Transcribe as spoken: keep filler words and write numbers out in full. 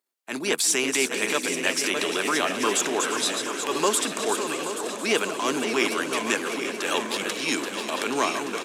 And we have same-day pickup and next-day delivery on most orders. But most importantly, we have an unwavering commitment to help keep you up and running.